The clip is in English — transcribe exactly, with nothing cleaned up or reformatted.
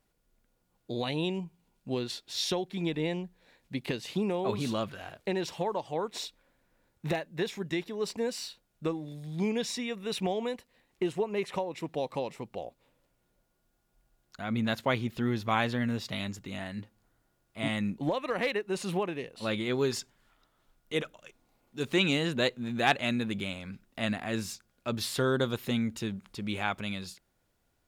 Lane was soaking it in because he knows. Oh, he loved that. In his heart of hearts, that this ridiculousness, the lunacy of this moment, is what makes college football college football. I mean, that's why he threw his visor into the stands at the end. And love it or hate it, this is what it is. Like, it was it the thing is that that end of the game, and as absurd of a thing to to be happening as